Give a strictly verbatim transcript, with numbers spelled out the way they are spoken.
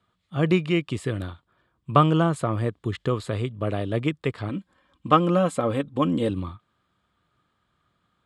ᱟᱹᱰᱤᱜᱮ ᱠᱤᱥᱟᱹᱬᱟ ᱾ ᱵᱟᱝᱞᱟ ᱥᱟᱣᱦᱮᱫ ᱯᱩᱥᱴᱟᱹᱣ ᱥᱟᱹᱦᱤᱡ ᱵᱟᱰᱟᱭ ᱞᱟᱹᱜᱤᱫ ᱛᱮᱠᱷᱟᱱ ᱵᱟᱝᱞᱟ ᱥᱟᱣᱦᱮᱫ ᱵᱚᱱ ᱧᱮᱞ ᱢᱟ ᱾